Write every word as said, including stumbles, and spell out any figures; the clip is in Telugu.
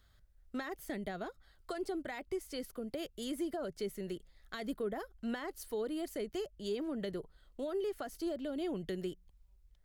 మ్యాథ్స్ అంటావా, కొంచెం ప్రాక్టీస్ చేసుకుంటే ఈజీగా వచ్చేసింది. అది కూడా మ్యాథ్స్ ఫోర్ ఇయర్స్ అయితే ఏం ఉండదు, ఓన్లీ ఫస్ట్ ఇయర్లోనే ఉంటుంది.